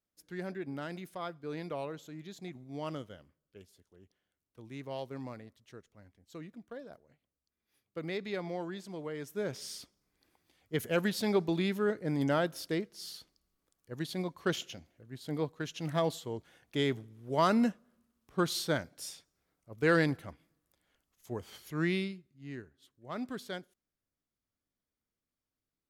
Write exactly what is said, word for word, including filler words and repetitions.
It's three hundred ninety-five billion dollars, so you just need one of them, basically, to leave all their money to church planting. So you can pray that way. But maybe a more reasonable way is this. If every single believer in the United States, every single Christian, every single Christian household gave one percent of their income for three years, one percent